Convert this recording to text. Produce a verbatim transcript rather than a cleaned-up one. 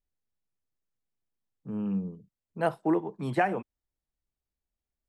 嗯，那胡萝卜，你家有